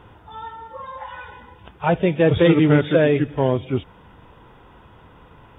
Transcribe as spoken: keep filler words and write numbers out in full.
I think that baby would say,